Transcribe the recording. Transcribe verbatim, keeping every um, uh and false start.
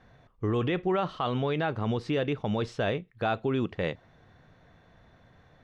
ৰদে পোৰা শালমইনা ঘামচি আদি সমস্যাই গা কৰি উঠে